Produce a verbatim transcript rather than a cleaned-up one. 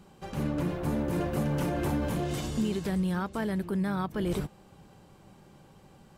మీరు దాన్ని ఆపాలనుకున్నా ఆపలేరు.